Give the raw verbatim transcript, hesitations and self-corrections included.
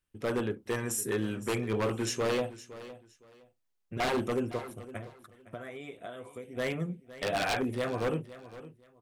البادل، التنس، البنج برضو شويه. لا البادل تحفه، فاهم؟ فانا ايه، انا واخواتي دايما الالعاب اللي فيها مضارب